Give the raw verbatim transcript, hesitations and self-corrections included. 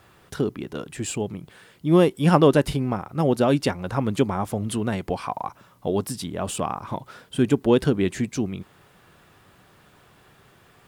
特别的去说明，因为银行都有在听嘛，那我只要一讲了，他们就把它封住，那也不好啊，我自己也要刷哈，所以就不会特别去注明。